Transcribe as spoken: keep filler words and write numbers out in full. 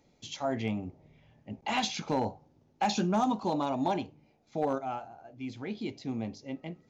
charging an astronomical, astronomical amount of money for uh, these Reiki attunements, and, and